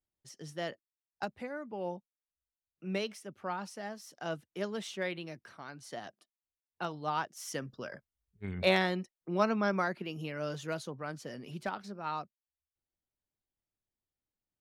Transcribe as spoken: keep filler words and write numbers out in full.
is, is that a parable makes the process of illustrating a concept a lot simpler. Mm. And one of my marketing heroes, Russell Brunson, he talks about